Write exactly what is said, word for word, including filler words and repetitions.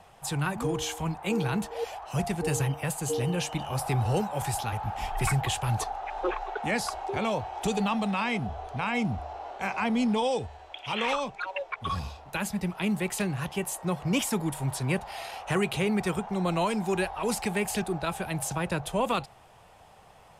Nationalcoach von England. Heute wird er sein erstes Länderspiel aus dem Homeoffice leiten. Wir sind gespannt. Yes, hello, to the number nine. Nine. Uh, I mean no. Hallo? Das mit dem Einwechseln hat jetzt noch nicht so gut funktioniert. Harry Kane mit der Rückennummer neun wurde ausgewechselt und dafür ein zweiter Torwart